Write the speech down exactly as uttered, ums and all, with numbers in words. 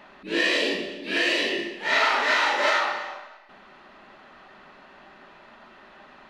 你你要要要。